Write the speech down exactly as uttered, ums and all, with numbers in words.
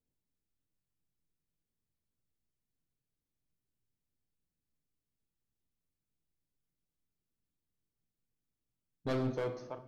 لازم تقعد تتفرج